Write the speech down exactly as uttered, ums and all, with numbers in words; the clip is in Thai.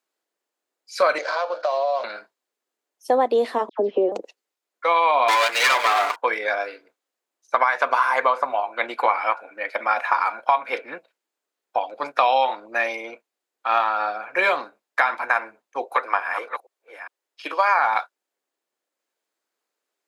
สวัสดีครับคุณตองสวัสดีค่ะคุณฟิวก็วันนี้เรามาคุยอะไรสบายๆเบาสมองกันดีกว่าครับผมอยากจะมาถามความเห็นของคุณตองในอ่าเรื่องการพนันถูกกฎหมายคิดว่า